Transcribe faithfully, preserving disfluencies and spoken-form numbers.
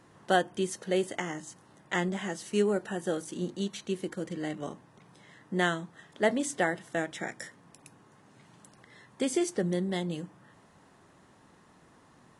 but displays ads and has fewer puzzles in each difficulty level. Now, let me start Fairtrack. This is the main menu.